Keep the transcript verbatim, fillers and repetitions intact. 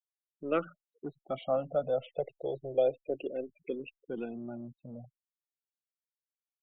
Nachts ist der Schalter der Steckdosenleiste die einzige Lichtquelle in meinem Zimmer.